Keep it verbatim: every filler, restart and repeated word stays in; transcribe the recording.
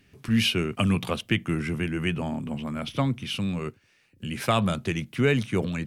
Plus euh, un autre aspect que je vais lever dans, dans un instant, qui sont euh, les femmes intellectuelles qui auront été